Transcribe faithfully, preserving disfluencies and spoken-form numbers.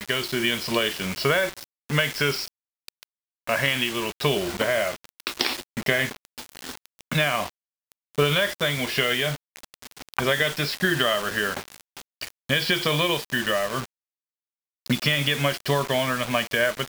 It goes through the insulation. So that makes this a handy little tool to have. Okay. Now, for the next thing we'll show you is I got this screwdriver here. It's just a little screwdriver. You can't get much torque on it or nothing like that, but